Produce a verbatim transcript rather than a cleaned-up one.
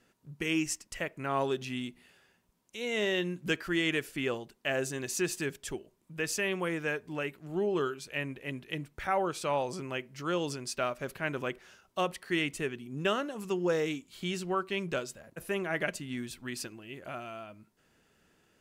based technology in the creative field as an assistive tool. The same way that like rulers and, and, and power saws and like drills and stuff have kind of like upped creativity. None of the way he's working does that. A thing I got to use recently, um,